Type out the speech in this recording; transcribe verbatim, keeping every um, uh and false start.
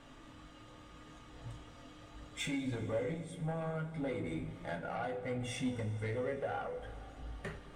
She's a very smart lady, and I think she can figure it out.